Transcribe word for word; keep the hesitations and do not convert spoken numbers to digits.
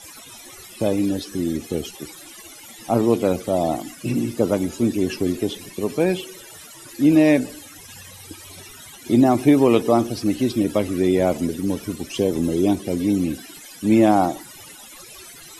θα είναι στη θέση τους. Αργότερα θα καταργηθούν και οι σχολικές επιτροπές. Είναι, είναι αμφίβολο το αν θα συνεχίσει να υπάρχει ΔΕΙΑΡ με τη μορφή που ξέρουμε ή αν θα γίνει μια